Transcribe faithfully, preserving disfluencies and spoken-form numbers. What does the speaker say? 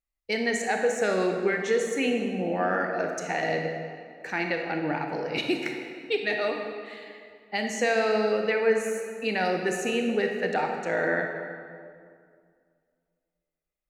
In this episode, we're just seeing more of Ted kind of unraveling, you know? And so there was, you know, the scene with the doctor.